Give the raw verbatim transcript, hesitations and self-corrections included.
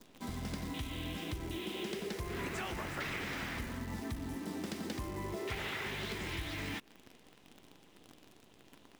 It's over for you.